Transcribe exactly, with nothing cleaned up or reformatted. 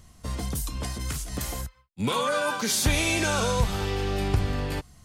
Moto Casino.